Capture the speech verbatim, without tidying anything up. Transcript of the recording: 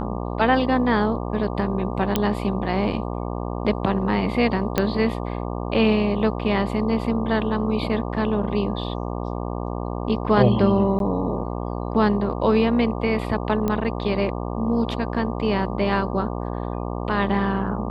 para el ganado, pero también para la siembra de, de palma de cera. Entonces eh, lo que hacen es sembrarla muy cerca a los ríos. Y cuando, cuando obviamente esta palma requiere mucha cantidad de agua para